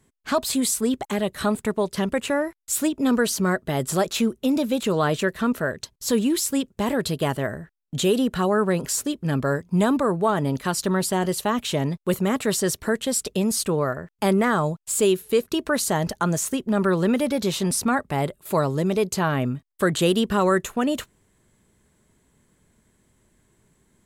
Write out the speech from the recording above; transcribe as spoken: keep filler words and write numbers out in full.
Helps you sleep at a comfortable temperature? Sleep Number Smart Beds let you individualize your comfort, so you sleep better together. J D Power ranks Sleep Number number one in customer satisfaction with mattresses purchased in-store. And now, save fifty percent on the Sleep Number Limited Edition Smart Bed for a limited time. For J D Power twenty twenty